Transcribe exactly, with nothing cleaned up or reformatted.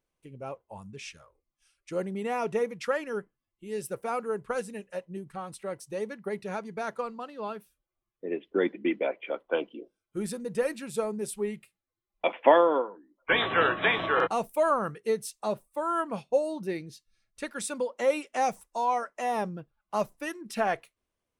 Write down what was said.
about on the show. Joining me now, David Traynor. He is the founder and president at New Constructs. David, great to have you back on Money Life. It is great to be back, Chuck. Thank you. Who's in the danger zone this week? Affirm. Danger, danger. Affirm. It's Affirm Holdings, ticker symbol A F R M, a fintech